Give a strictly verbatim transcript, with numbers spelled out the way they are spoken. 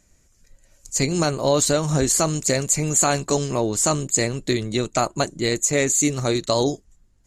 請問我想去深井青山公路深井段要搭乜嘢車先去到